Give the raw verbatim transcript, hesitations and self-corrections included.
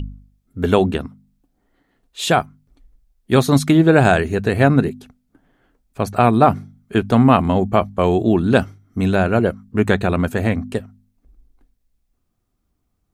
Bloggen. Tja! Jag som skriver det här heter Henrik. Fast alla, utom mamma och pappa och Olle, min lärare, brukar kalla mig för Henke.